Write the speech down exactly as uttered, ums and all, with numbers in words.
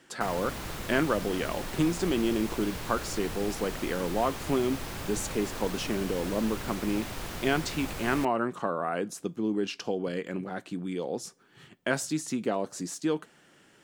Tower, and Rebel Yell. King's Dominion included park staples like the Aero Log Flume, this case called the Shenandoah Lumber Company, antique and modern car rides, the Blue Ridge Tollway, and Wacky Wheels. S D C Galaxy Steel